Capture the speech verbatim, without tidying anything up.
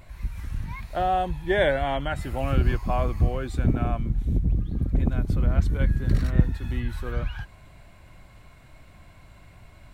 Um, yeah, uh, massive honour to be a part of the boys and um, in that sort of aspect, and uh, to be sort of